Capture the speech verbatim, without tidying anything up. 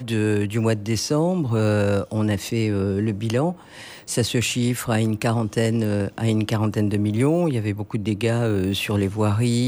De, du mois de décembre, euh, on a fait euh, le bilan. Ça se chiffre à une quarantaine, euh, à une quarantaine de millions. Il y avait beaucoup de dégâts euh, sur les voiries.